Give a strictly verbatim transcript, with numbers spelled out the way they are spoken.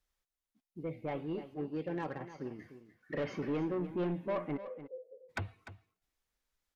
Desde allí huyeron a Brasil, residiendo un tiempo en